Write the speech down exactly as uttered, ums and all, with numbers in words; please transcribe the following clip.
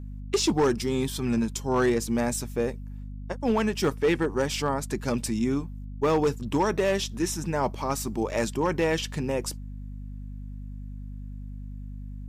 It's your boy Dreams from the notorious Mass Effect. Ever wanted your favorite restaurants to come to you? Well, with DoorDash, this is now possible as DoorDash connects